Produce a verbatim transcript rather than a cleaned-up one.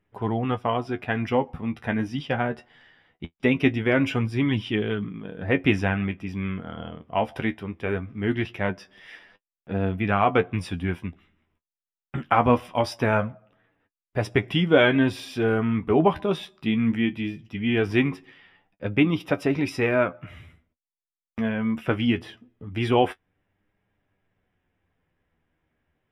Corona-Phase, keinen Job und keine Sicherheit. Ich denke, die werden schon ziemlich ähm, happy sein mit diesem äh, Auftritt und der Möglichkeit, äh, wieder arbeiten zu dürfen. Aber aus der Perspektive eines ähm, Beobachters, den wir, die, die wir sind, äh, bin ich tatsächlich sehr ähm, verwirrt. Wie so oft